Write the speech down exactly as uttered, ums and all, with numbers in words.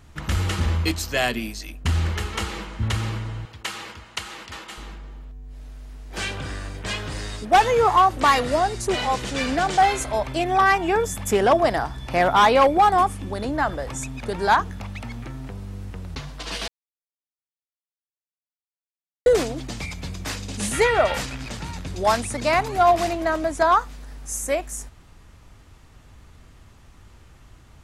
It's that easy. Whether you're off by one, two, or three numbers or in line, you're still a winner. Here are your one-off winning numbers. Good luck. Two, zero. Once again, your winning numbers are six,